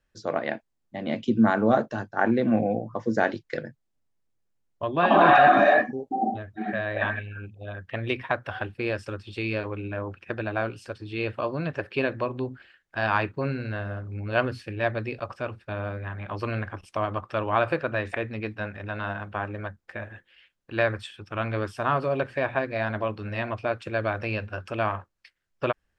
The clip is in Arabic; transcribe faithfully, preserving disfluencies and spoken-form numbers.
بسرعة يعني يعني أكيد مع الوقت هتعلم وهفوز عليك كمان. والله أنا متأكد برضو إنك آه، يعني آه، كان ليك حتى خلفية استراتيجية وال- وبتحب الألعاب الاستراتيجية، فأظن تفكيرك برضو آه، هيكون آه، منغمس في اللعبة دي أكتر، فيعني أظن إنك هتستوعب أكتر. وعلى فكرة ده هيساعدني جدا إن أنا بعلمك آه، لعبة الشطرنج. بس أنا عاوز أقول لك فيها حاجة يعني برضو، إن هي ما طلعتش لعبة عادية، ده طلع